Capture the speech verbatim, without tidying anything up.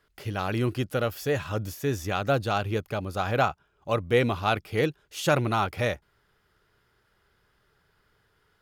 کھلاڑیوں کی طرف سے حد سے زیادہ جارحیت کا مظاہرہ اور بے مہار کھیل شرمناک ہے۔